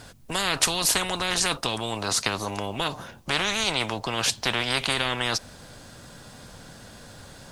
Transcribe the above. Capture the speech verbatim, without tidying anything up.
まあ、調整も大事だとは思うんですけれども、まあ、ベルギーに僕の知ってる家系ラーメン屋